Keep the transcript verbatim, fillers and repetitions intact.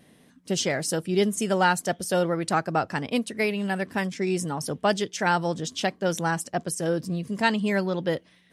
to share. So if you didn't see the last episode where we talk about kind of integrating in other countries and also budget travel, just check those last episodes and you can kind of hear a little bit